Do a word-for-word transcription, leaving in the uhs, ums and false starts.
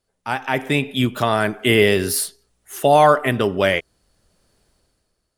I, I think UConn is far and away